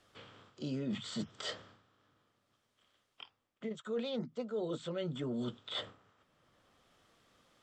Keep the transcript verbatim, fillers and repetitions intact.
i huset. Du skulle inte gå som en jot.